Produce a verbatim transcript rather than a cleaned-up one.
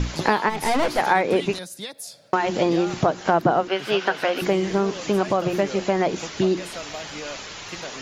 Uh, I, I like the R eight wise and esports car, but obviously it's not practical in Singapore because you can like speed